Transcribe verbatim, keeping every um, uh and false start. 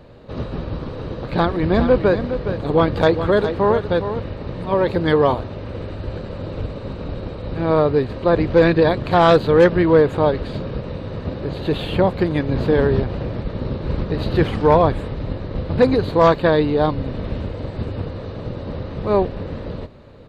I can't remember, but I won't take credit for it, but I reckon they're right. Oh, these bloody burnt out cars are everywhere, folks. It's just shocking in this area. It's just rife. I think it's like a, um, well,